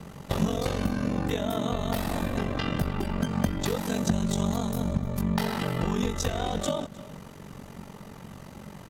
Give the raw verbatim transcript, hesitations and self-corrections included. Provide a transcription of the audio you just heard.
横掉，就算假装，我也假装。